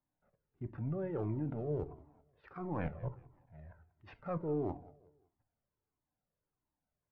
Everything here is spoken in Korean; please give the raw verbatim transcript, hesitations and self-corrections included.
이 분노의 역류도 시카고예요. 예. 시카고